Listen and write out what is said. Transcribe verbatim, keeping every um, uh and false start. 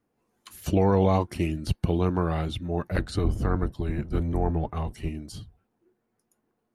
Fluoroalkenes polymerize more exothermically than normal alkenes.